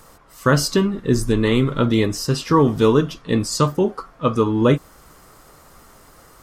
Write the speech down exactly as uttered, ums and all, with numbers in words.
Freston is the name of the ancestral village in Suffolk of the Lake.